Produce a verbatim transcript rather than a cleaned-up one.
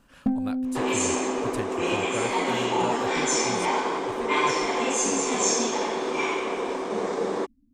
on that particular potential contract. And uh, I think it was